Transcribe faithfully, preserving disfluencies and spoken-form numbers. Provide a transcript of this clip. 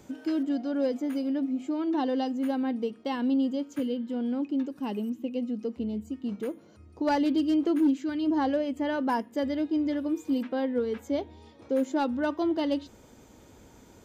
কেউর জুতো রয়েছে যেগুলো ভীষণ ভালো লাগছিল আমার দেখতে। আমি নিজের ছেলের জন্য কিন্তু খাদিমস থেকে জুতো কিনেছি কিটো, কোয়ালিটি কিন্তু ভীষণই ভালো। এছাড়াও বাচ্চাদেরও কিন্তু এরকম স্লিপার রয়েছে, তো সব রকম কালেকশন